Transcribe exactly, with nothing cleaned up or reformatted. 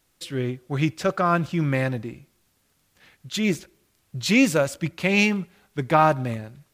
history where he took on humanity. Jesus, Jesus became the God-man.